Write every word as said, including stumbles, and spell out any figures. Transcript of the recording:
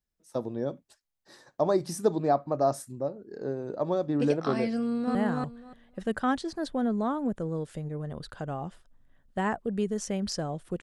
savunuyor. Ama ikisi de bunu yapmadı aslında. Ee, ama birbirlerine böyle... Now, if the consciousness went along with the little finger when it was cut off, that would be the same self which